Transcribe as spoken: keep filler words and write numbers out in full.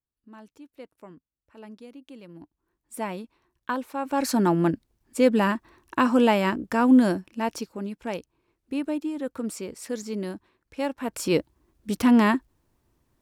multi platform फालांगियारि गेलेमु, जाय आल्फा भार्सनआवमोन, जेब्ला आह'लाया गावनो लाथिख'निफ्राय बेबायदि रोखोमसे सोरजिनो फेर फाथियो, बिथाङा